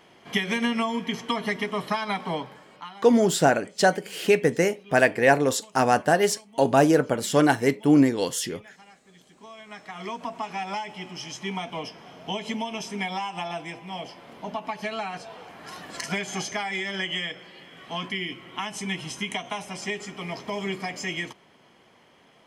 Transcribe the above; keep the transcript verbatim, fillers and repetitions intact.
Και δεν εννοούν τη φτώχεια και το θάνατο. ¿Cómo usar ChatGPT para crear los avatares o buyer personas de tu negocio? Ένα καλό παπαγαλάκι του συστήματος, όχι μόνο στην Ελλάδα αλλά διεθνώς. Ο Παπαχελάς χθες στο Sky έλεγε ότι αν συνεχιστεί η κατάσταση έτσι τον Οκτώβριο θα εξεγερθεί.